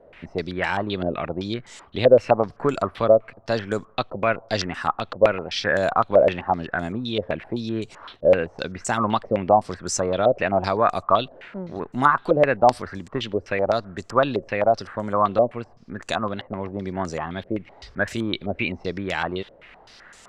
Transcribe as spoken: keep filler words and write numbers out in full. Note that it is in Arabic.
نسبية عالية من الأرضية. لهذا السبب كل الفرق تجلب أكبر أجنحة أكبر أكبر أجنحة أمامية خلفية. بيستعملوا ماكسيموم داونفورس بالسيارات لأنه الهواء أقل. ومع كل هذا الداونفورس اللي بتجلبه السيارات بتولد سيارات الفورمولا واحد داونفورس مثل كأنه نحن موجودين بمونزا، يعني ما في ما في ما في انسيابية عالية.